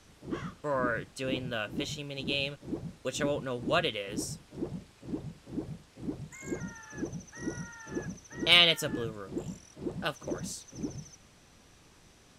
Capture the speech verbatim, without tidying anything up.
for doing the fishing minigame, which I won't know what it is. And it's a blue ruby, of course.